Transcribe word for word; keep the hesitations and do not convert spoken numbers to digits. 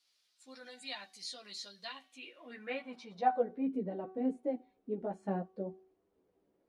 Furono inviati solo i soldati o i medici già colpiti dalla peste in passato.